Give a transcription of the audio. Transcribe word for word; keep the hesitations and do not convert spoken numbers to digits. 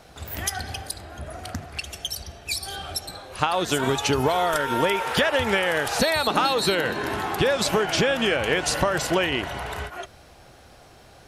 Hauser with Girard late getting there. Sam Hauser gives Virginia its first lead.